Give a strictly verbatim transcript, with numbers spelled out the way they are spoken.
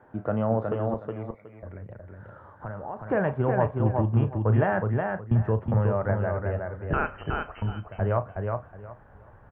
Ítani ahhoz, hogy ahhoz, hogy az legyen. Hanem azt kell neki rohadtul tudni, hogy lehet, hogy lehet, nincs otthon olyan reverber. Gitárja,